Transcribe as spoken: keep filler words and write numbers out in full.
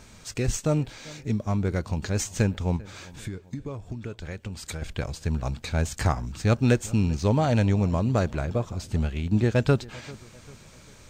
Gestern im Amberger Kongresszentrum für über hundert Rettungskräfte aus dem Landkreis kam. Sie hatten letzten Sommer einen jungen Mann bei Bleibach aus dem Regen gerettet.